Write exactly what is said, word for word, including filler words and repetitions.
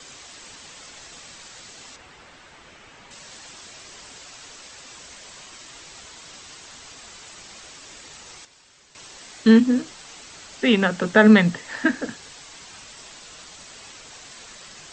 Ujú. Sí, no, totalmente.